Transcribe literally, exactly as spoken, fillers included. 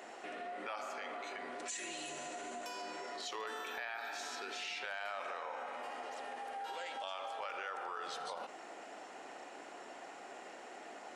Nothing can dream. So it casts a shadow on whatever is behind.